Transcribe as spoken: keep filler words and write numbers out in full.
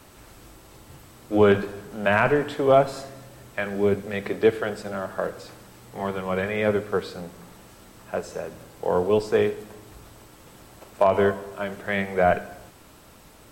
would matter to us and would make a difference in our hearts more than what any other person has said or will say. Father, I'm praying that